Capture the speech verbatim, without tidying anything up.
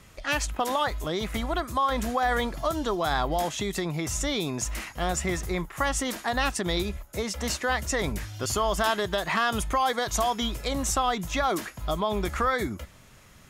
asked politely if he wouldn't mind wearing underwear while shooting his scenes, as his impressive anatomy is distracting. The source added that Ham's privates are the inside joke among the crew.